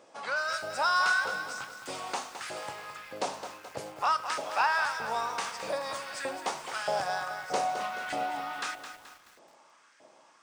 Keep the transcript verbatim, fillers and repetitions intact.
Good times, but the bad ones came too fast.